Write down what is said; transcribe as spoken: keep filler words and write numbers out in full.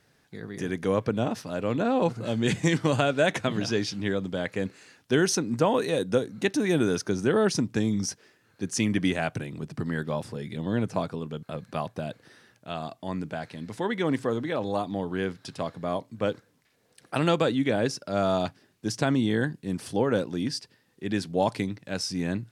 year over year. Did it go up enough? I don't know. I mean, we'll have that conversation yeah. here on the back end. There's some don't yeah get to the end of this because there are some things that seem to be happening with the Premier Golf League, and we're going to talk a little bit about that uh, on the back end. Before we go any further, we got a lot more Riv to talk about, but I don't know about you guys. Uh, this time of year, in Florida at least, it is walking S C N.